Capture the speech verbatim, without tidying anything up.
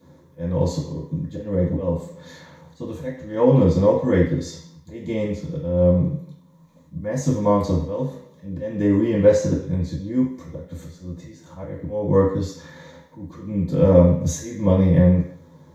and also generate wealth. So the factory owners and operators, they gained um, massive amounts of wealth, and then they reinvested it into new productive facilities, hired more workers who couldn't um, save money and